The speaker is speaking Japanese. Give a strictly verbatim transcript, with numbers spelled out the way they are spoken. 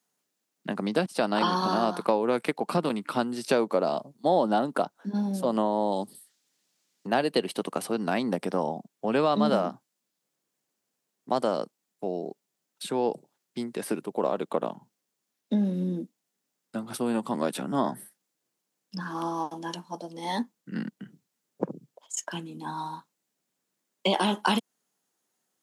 なんか乱しちゃないのかなとか俺は結構過度に感じちゃうから、もうなんか、うん、その慣れてる人とかそういうのないんだけど、俺はまだ、うん、まだこう小ピンってするところあるから、うんうん、なんかそういうの考えちゃうな。ああ、なるほどね。うん。確かにな。え、あれ、あれ